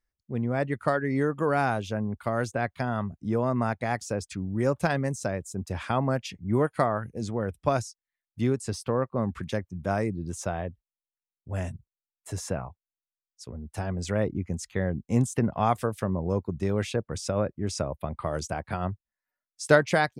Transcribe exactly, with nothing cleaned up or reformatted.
When you add your car to your garage on cars dot com, you'll unlock access to real-time insights into how much your car is worth. Plus, view its historical and projected value to decide when to sell. So when the time is right, you can secure an instant offer from a local dealership or sell it yourself on cars dot com. Start tracking